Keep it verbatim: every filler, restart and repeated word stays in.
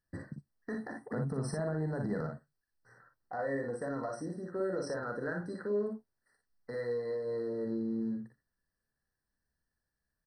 ¿Cuántos océanos hay en la Tierra? A ver, el Océano Pacífico, el Océano Atlántico, el